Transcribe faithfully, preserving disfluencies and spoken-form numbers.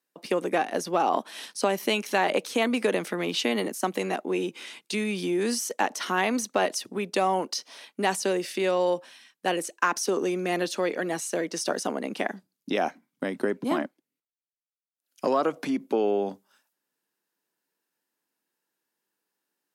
peel the gut as well. So I think that it can be good information and it's something that we do use at times, but we don't necessarily feel that it's absolutely mandatory or necessary to start someone in care. Yeah, right. Great point. Yeah. A lot of people